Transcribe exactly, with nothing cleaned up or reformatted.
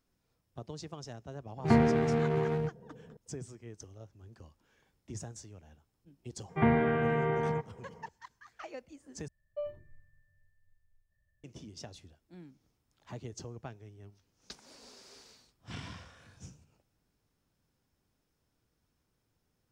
把东西放下，大家把话说清楚。这次可以走到门口，第三次又来了，嗯、你走，还有第四次，电梯也下去了，嗯，还可以抽个半根烟。